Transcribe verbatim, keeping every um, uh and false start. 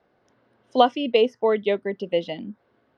Fluffy baseboard yogurt division